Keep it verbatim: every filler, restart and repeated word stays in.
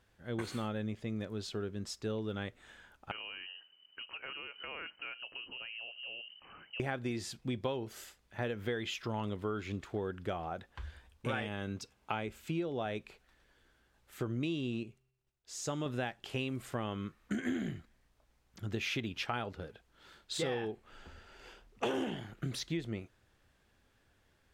It was not anything that was sort of instilled, and I, I we have these, we both had a very strong aversion toward God. Right. And I feel like, for me, some of that came from the shitty childhood. So, yeah. Excuse me.